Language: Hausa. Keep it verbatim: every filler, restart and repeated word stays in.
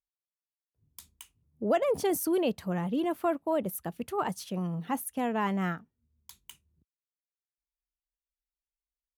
Waɗancan su ne taurari na farko da suka fito a cikin hasken rana.